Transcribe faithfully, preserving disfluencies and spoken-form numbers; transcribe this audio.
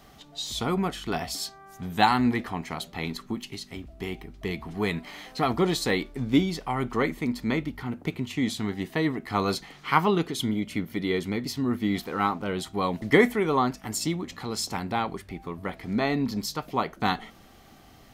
so much less than the contrast paints, which is a big, big win. So I've got to say, these are a great thing to maybe kind of pick and choose some of your favorite colors, have a look at some YouTube videos, maybe some reviews that are out there as well. Go through the lines and see which colors stand out, which people recommend and stuff like that.